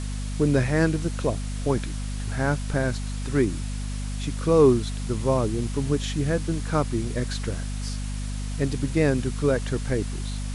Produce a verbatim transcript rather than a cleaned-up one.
When the hand of the clock pointed to half-past three, she closed the volume from which she had been copying extracts, and began to collect her papers.